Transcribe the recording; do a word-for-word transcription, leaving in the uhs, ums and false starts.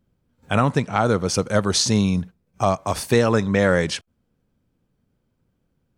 And I don't think either of us have ever seen a, a failing marriage